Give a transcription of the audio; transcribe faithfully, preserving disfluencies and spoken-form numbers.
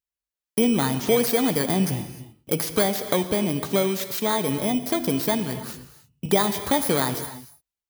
Inline four-cylinder engine. Express open and close sliding and tilting sunroof. Gas pressurizer.